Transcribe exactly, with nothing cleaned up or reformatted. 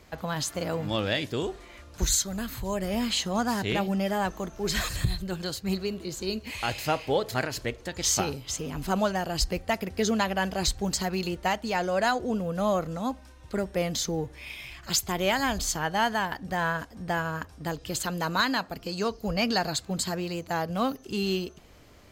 Com esteu? Molt bé, i tu? Pues sona fort, eh, això de sí? pregonera de Corpus del dos mil vint-i-cinc. Et fa por, et fa respecte, què et fa? Sí, sí, em fa molt de respecte, crec que és una gran responsabilitat i alhora un honor, no? Però penso, estaré a l'alçada de, de, de, del que se'm demana, perquè jo conec la responsabilitat, no? I